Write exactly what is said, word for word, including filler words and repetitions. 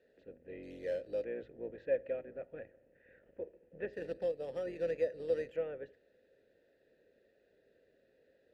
The uh, lorries will be safeguarded that way. But this is the point, though. How are you going to get lorry drivers